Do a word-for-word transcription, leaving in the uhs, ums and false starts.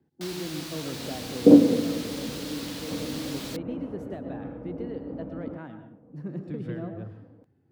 We didn't oversaturate. They needed to step back. They did it at the right time. To be fair, you know? Yeah.